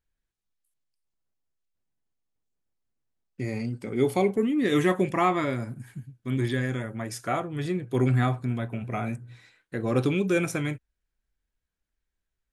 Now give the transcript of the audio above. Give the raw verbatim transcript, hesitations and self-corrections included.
É, então, eu falo por mim mesmo. Eu já comprava quando já era mais caro. Imagine por um real que não vai comprar, né? E agora eu tô mudando essa mente.